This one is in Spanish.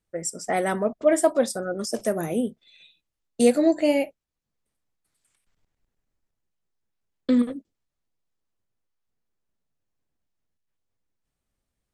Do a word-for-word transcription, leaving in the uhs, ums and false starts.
pues, o sea, el amor por esa persona no se te va a ir. Y es como que, ujú,